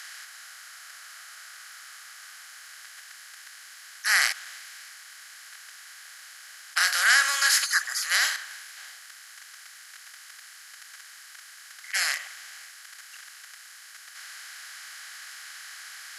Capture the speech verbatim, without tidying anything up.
ドラえもんが好きなんですね。ええ。